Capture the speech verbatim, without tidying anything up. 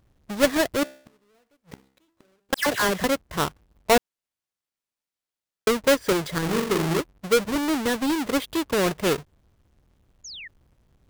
यह एक पर आधारित था और को सुलझाने के लिए विभिन्न नवीन दृष्टिकोण थे।